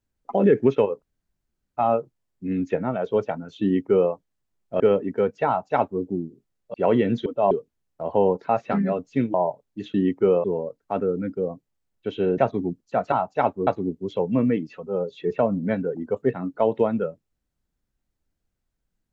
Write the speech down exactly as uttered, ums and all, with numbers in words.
抛猎鼓手它嗯简单来说讲的是一个呃一个一个架架子鼓表演者到，然后他想要进到一是一个做他的那个就是架子鼓架架架子架子鼓鼓手梦寐以求的学校里面的一个非常高端的